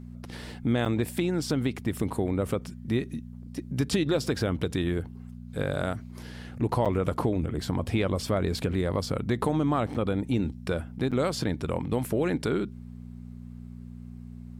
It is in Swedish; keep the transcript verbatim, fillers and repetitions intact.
Men det finns en viktig funktion därför att det, det tydligaste exemplet är ju eh, lokalredaktioner, liksom, att hela Sverige ska leva så här. Det kommer marknaden inte, det löser inte dem. De får inte ut